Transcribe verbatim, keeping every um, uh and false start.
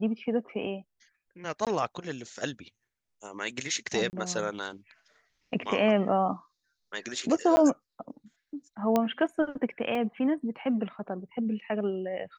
دي بتفيدك في ايه؟ انا اطلع كل اللي في قلبي. آه، ما يجيليش اكتئاب الله. مثلا. ما, اكتئاب، اه. ما يجيليش بص، اكتئاب. هو هو مش قصة اكتئاب. في ناس بتحب الخطر، بتحب الحاجة